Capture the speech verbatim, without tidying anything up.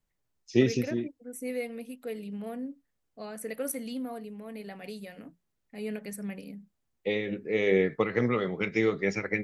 Sí, Porque sí, creo que sí. inclusive en México el limón, o se le conoce lima o limón, el amarillo, ¿no? Hay uno que es amarillo. El, eh, por ejemplo, mi mujer te digo que es argentina